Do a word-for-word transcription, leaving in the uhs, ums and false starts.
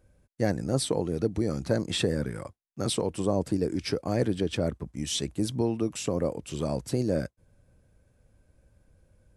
Yani nasıl oluyor da bu yöntem işe yarıyor? Nasıl otuz altı ile üçü ayrıca çarpıp yüz sekiz bulduk, sonra otuz altı ile